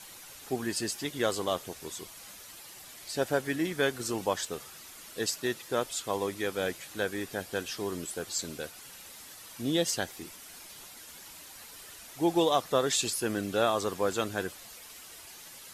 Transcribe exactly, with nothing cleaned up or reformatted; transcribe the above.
Publisistik yazılar toplusu. Səfəvilik və qızılbaşlıq. Estetika, psixologiya və kütləvi təhtəl şuur müstəvisində. Niyə səhvi? Google axtarış sistemində Azərbaycan hərf